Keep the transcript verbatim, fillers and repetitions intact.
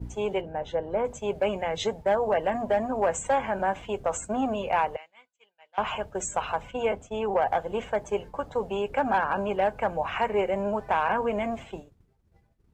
للمجلات بين جدة ولندن، وساهم في تصميم إعلانات الملاحق الصحفية وأغلفة الكتب، كما عمل كمحرر متعاون في